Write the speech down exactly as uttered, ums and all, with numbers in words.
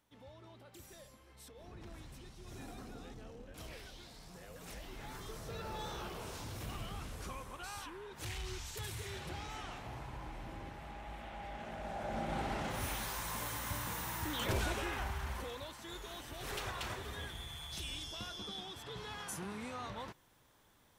ボールを託して勝利の一撃を狙うか。これが俺のネオセリアーシュートだ。ここだ。シュートを打ち返していった。見事だ。このシュートを勝負が当たるのでキーパーごと押し込んだ。次はもっ